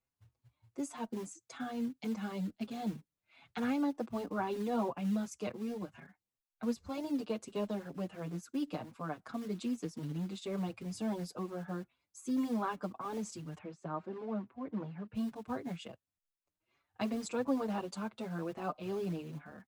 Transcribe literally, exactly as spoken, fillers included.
This happens time and time again, and I'm at the point where I know I must get real with her. I was planning to get together with her this weekend for a Come to Jesus meeting to share my concerns over her seeming lack of honesty with herself and, more importantly, her painful partnership. I've been struggling with how to talk to her without alienating her,